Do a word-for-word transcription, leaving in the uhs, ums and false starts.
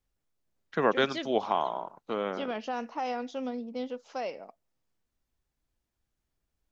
这本编的就基不好，对，基本上太阳之门一定是废了。